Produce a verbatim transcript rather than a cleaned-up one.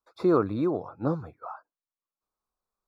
却又离我那么远。